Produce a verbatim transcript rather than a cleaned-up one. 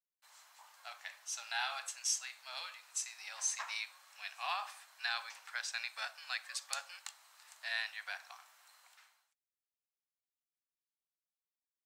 Okay, so now it's in sleep mode. You can see the L C D went off. Now we can press any button, like this button, and you're back on.